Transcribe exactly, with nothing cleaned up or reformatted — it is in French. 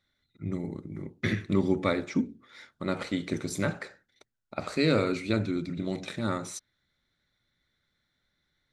nos, nos, nos repas et tout. On a pris quelques snacks. Après, euh, je viens de, de lui montrer un